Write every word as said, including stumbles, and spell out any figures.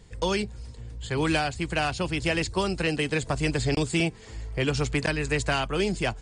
Hoy, según las cifras oficiales, con treinta y tres pacientes en U C I en los hospitales de esta provincia.